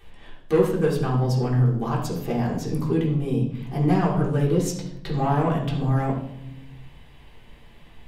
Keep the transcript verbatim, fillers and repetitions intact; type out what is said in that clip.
Both of those novels won her lots of fans, including me, and now her latest, Tomorrow and Tomorrow